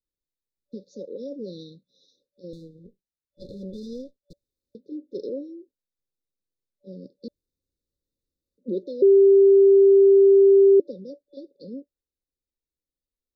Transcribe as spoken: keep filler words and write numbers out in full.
Thật sự á là, ờ, dạo gần đây á, cái cái kiểu ờ, em buổi tối cảm giác stress ảnh